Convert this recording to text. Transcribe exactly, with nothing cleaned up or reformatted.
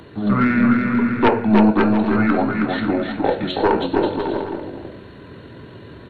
Three, upload and three on each of the